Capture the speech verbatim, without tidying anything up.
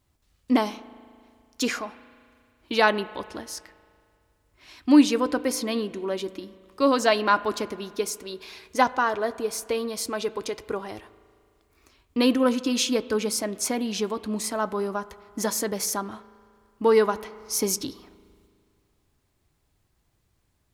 Ne, ticho, žádný potlesk. Můj životopis není důležitý. Koho zajímá počet vítězství? Za pár let je stejně smaže počet proher. Nejdůležitější je to, že jsem celý život musela bojovat za sebe sama. Bojovat se zdí.